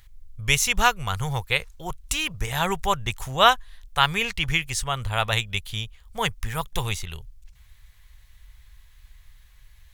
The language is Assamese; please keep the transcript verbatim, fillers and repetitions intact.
বেছিভাগ মানুহকে অতি বেয়া ৰূপত দেখুওৱা তামিল টিভিৰ কিছুমান ধাৰাবাহিক দেখি মই বিৰক্ত হৈছিলোঁ।